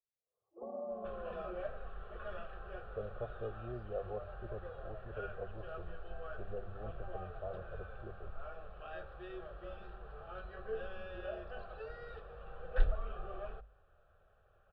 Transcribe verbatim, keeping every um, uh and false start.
Seine Tochter Julia wurde später die Großmutter des Augustus, der seinen Sohn für seinen Vater adoptierte.